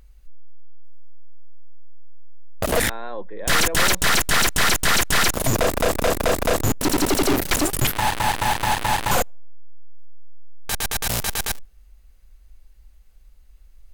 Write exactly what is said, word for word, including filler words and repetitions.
Ah, ok. Ah, mira, vamos.